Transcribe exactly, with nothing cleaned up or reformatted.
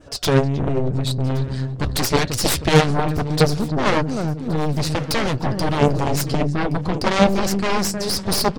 Czyli właśnie podczas lekcji śpiewu, podczas w ogóle doświadczenia kultury indyjskiej, bo kultura indyjska jest w sposób